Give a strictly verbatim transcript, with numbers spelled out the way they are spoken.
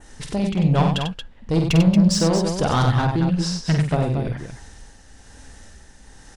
If they do not, they doom themselves to unhappiness and failure.